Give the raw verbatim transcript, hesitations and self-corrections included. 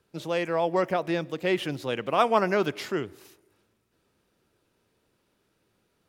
later. I'll work out the implications later. But I want to know the truth.